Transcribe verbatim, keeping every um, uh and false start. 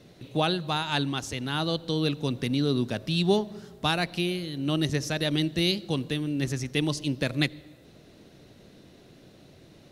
cual va almacenado todo el contenido educativo para que no necesariamente necesitemos internet.